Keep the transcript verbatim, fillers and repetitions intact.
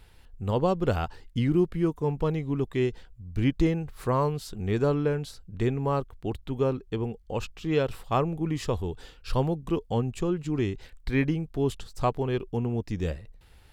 নবাবরা ইউরোপীয় কোম্পানিগুলোকে Britain, France, Netherlands, Denmark, Portugal এবং অস্ট্রিয়ার ফার্মগুলি সহ সমগ্র অঞ্চল জুড়ে ট্রেডিং পোস্ট স্থাপনের অনুমতি দেয়।